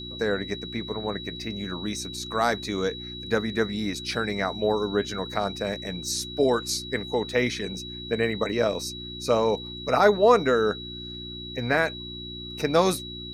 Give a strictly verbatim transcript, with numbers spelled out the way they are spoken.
there to get the people to want to continue to resubscribe to it. The W W E is churning out more original content and sports in quotations than anybody else. So, but I wonder in that, can those